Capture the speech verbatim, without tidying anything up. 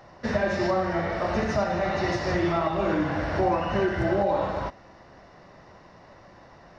In case you're wondering, I did say H S B Marlou for a Cooper Ward.